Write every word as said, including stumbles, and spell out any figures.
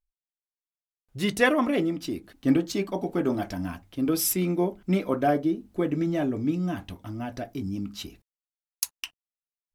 Ji te romre e nyim chik, kendo chik ok okwedo ng'ato ang'ata, kendo singo ni odagi kwed minyalo mi ng'ato ang'ata e nyim chik.